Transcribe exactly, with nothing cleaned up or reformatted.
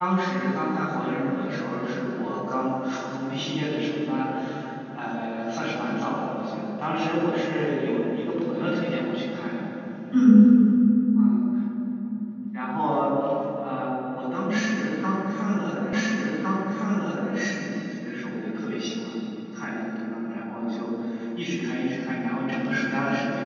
当时刚在校园部的时候，是我刚初中毕业的时候，呃，算是蛮早的，我觉得。当时我是有一个朋友推荐我去看的。嗯。嗯。然后呃，我当时刚看了是刚看了十几集的时候，我就特别喜欢看这个动漫，然后就一直看一直看，然后整个暑假的时间